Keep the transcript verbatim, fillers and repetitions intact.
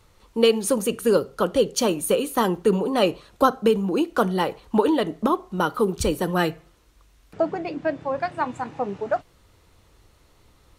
Nên dung dịch rửa có thể chảy dễ dàng từ mũi này qua bên mũi còn lại mỗi lần bóp mà không chảy ra ngoài. Tôi quyết định phân phối các dòng sản phẩm của Đức